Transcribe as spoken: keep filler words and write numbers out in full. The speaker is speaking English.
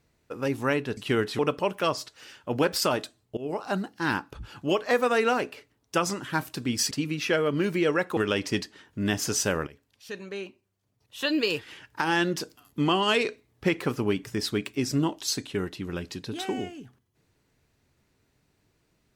they've read a Security Order podcast, a website, or an app. Whatever they like. Doesn't have to be a T V show, a movie, a record related necessarily. Shouldn't be. Shouldn't be. And my pick of the week this week is not security related at Yay. all.